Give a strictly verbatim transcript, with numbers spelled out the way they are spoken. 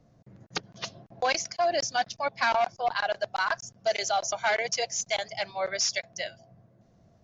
Voice code is much more powerful out of the box, but is also harder to extend and more restrictive.